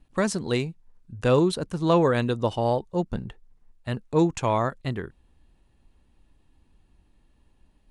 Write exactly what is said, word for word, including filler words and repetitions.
Presently, those at the lower end of the hall opened, and O Tar entered.